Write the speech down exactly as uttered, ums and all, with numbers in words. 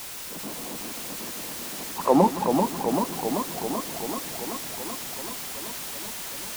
¿Cómo? ¿Cómo? ¿Cómo? ¿Cómo? ¿Cómo? ¿Cómo? ¿Cómo? ¿Cómo? ¿Cómo?